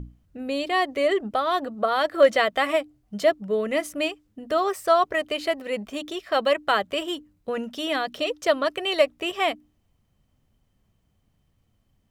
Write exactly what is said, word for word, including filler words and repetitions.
मेरा दिल बाग बाग हो जाता है जब बोनस में दो सौ प्रतिशत वृद्धि की खबर पाते ही उनकी आँखें चमकने लगती हैं।